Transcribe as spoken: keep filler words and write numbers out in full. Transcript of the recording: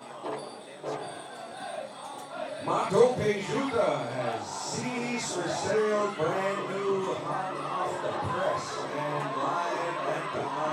Mato Pejuta has C Ds for sale, brand new, hot off the press, and live at the